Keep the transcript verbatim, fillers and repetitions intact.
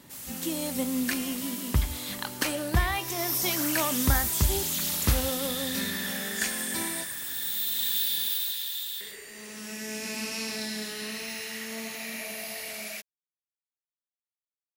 Giving me, I feel like dancing on my tiptoes.